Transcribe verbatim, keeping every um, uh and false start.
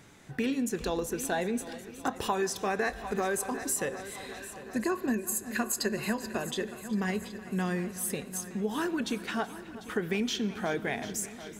Billions of dollars of savings opposed by that, those opposite. The government's cuts to the health budget make no sense. Why would you cut prevention programs